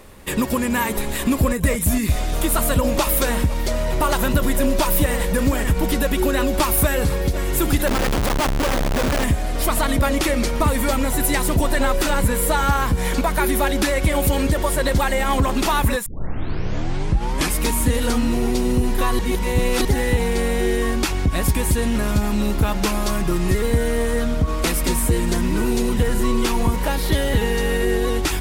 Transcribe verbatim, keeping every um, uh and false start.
Nous connaît night, nous connaît Daisy. Qui ça c'est là on pas fait. Par la veine de bride nous pas fier. De moins, pour qui depuis qu'on a nous pas fait. Si vous quittez ma tête, on pas peur. Choix ça li paniquer, pas arriver à une situation côté n'a phrase ça. M'pas qu'à vivre valider qui on forme des posséder pour aller en l'autre m'pas blesse. Est-ce que c'est l'amour qu'a libéré? Est-ce que c'est l'amour qu'a abandonné? Est-ce que c'est nous désignons en cachet?